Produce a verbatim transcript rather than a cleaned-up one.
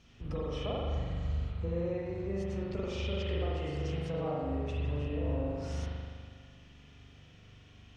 gorsza. Jest troszeczkę bardziej zróżnicowany, jeśli chodzi o